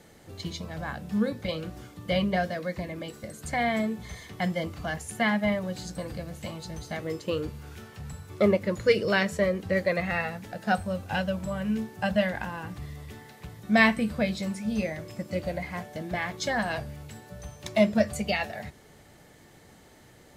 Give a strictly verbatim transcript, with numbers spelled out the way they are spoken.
teaching about grouping, they know that we're going to make this ten, and then plus seven, which is going to give us the answer of seventeen. In the complete lesson, they're going to have a couple of other one other uh, math equations here that they're going to have to match up and put together.